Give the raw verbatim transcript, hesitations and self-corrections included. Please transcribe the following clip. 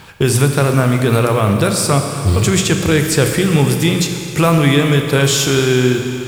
z weteranami generała Andersa. Mhm. Oczywiście projekcja filmów, zdjęć. Planujemy też